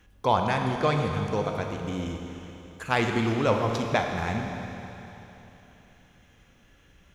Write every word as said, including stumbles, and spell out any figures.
ก่อนหน้านี้ก็เห็นทำตัวปกติดีใครจะไปรู้หรอว่าเขาคิดแบบนั้น